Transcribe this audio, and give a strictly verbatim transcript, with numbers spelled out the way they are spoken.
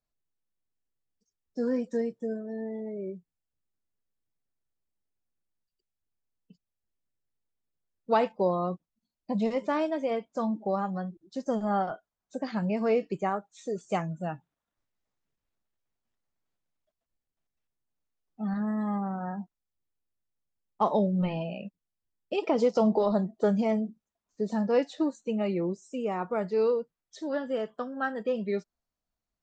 对对对，外国感觉在那些中国，他们就真的这个行业会比较吃香，是吧？啊，哦，欧美，因为感觉中国很整天时常都会出新的游戏啊，不然就出那些动漫的电影，比如